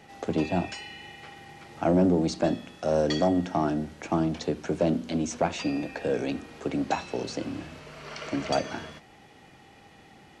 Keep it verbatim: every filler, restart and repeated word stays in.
pretty tough. I remember we spent a long time trying to prevent any thrashing occurring, putting baffles in, things like that.